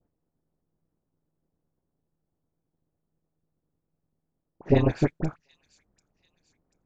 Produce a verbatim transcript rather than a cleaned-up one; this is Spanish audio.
En efecto.